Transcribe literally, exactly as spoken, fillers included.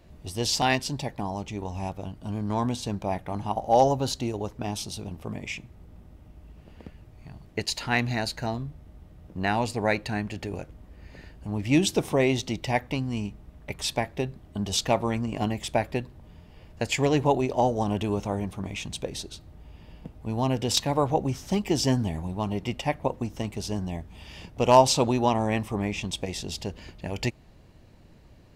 is this science and technology will have an, an enormous impact on how all of us deal with masses of information. You know, its time has come. Now is the right time to do it. And we've used the phrase detecting the expected and discovering the unexpected. That's really what we all want to do with our information spaces. We want to discover what we think is in there. We want to detect what we think is in there. But also we want our information spaces to, you know, to